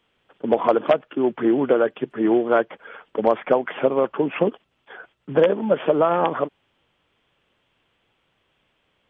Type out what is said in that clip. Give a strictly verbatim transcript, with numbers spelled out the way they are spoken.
په مخالفت کې په یو ډله کې په یو غاک په ماسکو کې سره ټول شو. درېم مسله